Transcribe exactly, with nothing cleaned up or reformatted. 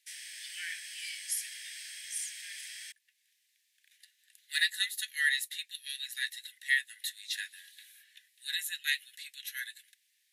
When it comes to artists, people always like to compare them to each other. What is it like when people try to compare?